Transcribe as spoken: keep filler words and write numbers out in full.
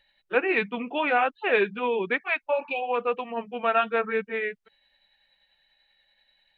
अरे तुमको याद है जो देखो एक बार क्या हुआ था, तुम हमको मना कर रहे थे।